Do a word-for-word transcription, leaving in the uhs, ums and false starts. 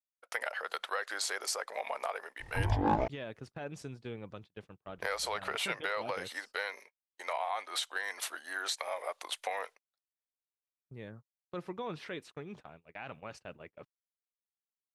I think I heard the director say the second one might not even be made. Yeah, because Pattinson's doing a bunch of different projects. Yeah, so like Christian Bale, like he's been, you know, on the screen for years now at this point. Yeah, but if we're going straight screen time, like Adam West had like a